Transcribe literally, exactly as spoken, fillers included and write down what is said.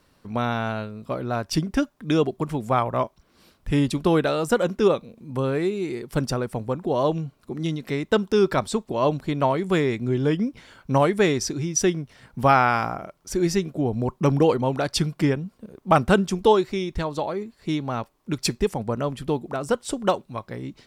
mà gọi là chính thức đưa bộ quân phục vào đó, thì chúng tôi đã rất ấn tượng với phần trả lời phỏng vấn của ông, cũng như những cái tâm tư cảm xúc của ông khi nói về người lính, nói về sự hy sinh và sự hy sinh của một đồng đội mà ông đã chứng kiến. Bản thân chúng tôi khi theo dõi, khi mà được trực tiếp phỏng vấn ông, chúng tôi cũng đã rất xúc động vào cái